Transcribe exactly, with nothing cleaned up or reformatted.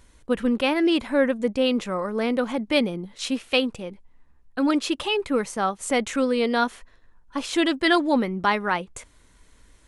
But when Ganymede heard of the danger Orlando had been in, she fainted, and when she came to herself, said truly enough, "I should have been a woman by right."